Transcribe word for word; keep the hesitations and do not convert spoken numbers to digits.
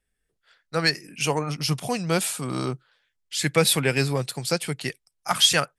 Non, mais genre, je je prends une meuf, euh, je sais pas, sur les réseaux, un truc comme ça, tu vois, qui est archi,